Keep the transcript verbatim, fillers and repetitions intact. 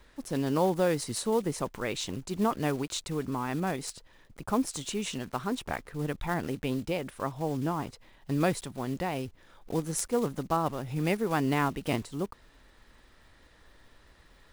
Hamilton and all those who saw this operation did not know which to admire most, the constitution of the hunchback who had apparently been dead for a whole night and most of one day, or the skill of the barber whom everyone now began to look